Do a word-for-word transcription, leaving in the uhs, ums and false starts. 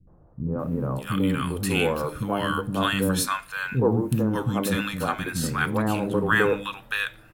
You know, you know, you know, you know teams who are, who are playing for something, or routinely, or routinely come in and slap the Kings around a little bit.